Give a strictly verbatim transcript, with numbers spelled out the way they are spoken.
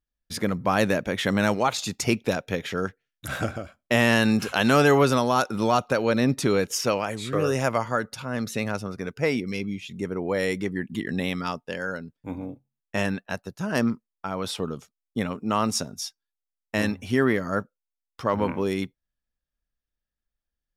was going to buy that picture. I mean, I watched you take that picture and I know there wasn't a lot, a lot that went into it. So I sure. really have a hard time seeing how someone's going to pay you. Maybe you should give it away, give your, get your name out there. And, mm-hmm. and at the time I was sort of, you know, nonsense. And mm-hmm. here we are probably mm-hmm.